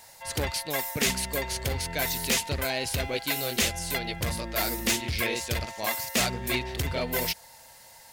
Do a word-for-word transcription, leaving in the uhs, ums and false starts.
Скок с ног, прыг, скок, скок, скачете, стараясь обойти, но нет, все не просто так, в мире жесть, это факт, так бит, у кого